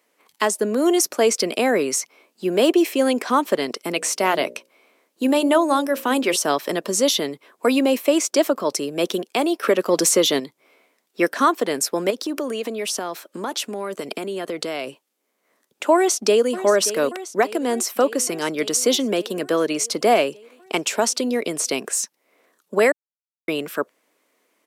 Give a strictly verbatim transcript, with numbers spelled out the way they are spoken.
As the moon is placed in Aries, you may be feeling confident and ecstatic. You may no longer find yourself in a position where you may face difficulty making any critical decision. Your confidence will make you believe in yourself much more than any other day. Taurus Daily Horoscope recommends focusing on your decision-making abilities today and trusting your instincts. Wear green for